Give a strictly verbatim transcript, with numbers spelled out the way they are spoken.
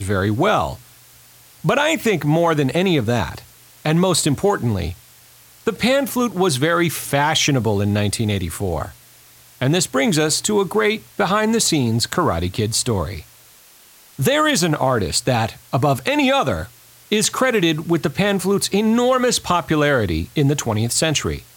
very well. But I think more than any of that, and most importantly, the pan flute was very fashionable in nineteen eighty-four. And this brings us to a great behind-the-scenes Karate Kid story. There is an artist that, above any other, is credited with the pan flute's enormous popularity in the twentieth century,